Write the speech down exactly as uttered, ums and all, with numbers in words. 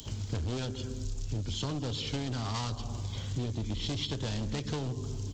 Er wird in besonders schöner Art hier die Geschichte der Entdeckung